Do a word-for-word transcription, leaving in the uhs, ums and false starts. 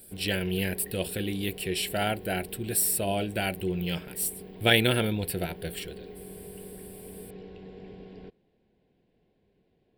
جمعیت داخل یک کشور در طول سال در دنیا هست و اینا همه متوقف شده.